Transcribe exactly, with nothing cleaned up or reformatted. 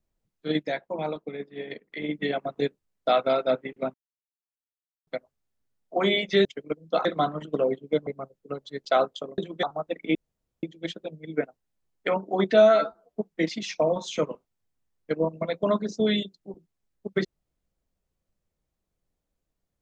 তুমি দেখো ভালো করে যে এই যে আমাদের দাদা দাদি বা কেন, ওই যে সেগুলো কিন্তু আগের মানুষগুলো, ওই যুগের ওই মানুষগুলোর যে চাল চলন এই যুগে আমাদের এই এই যুগের সাথে মিলবে না। এবং ওইটা খুব বেশি সহজ সরল, এবং মানে কোনো কিছুই খুব খুব বেশি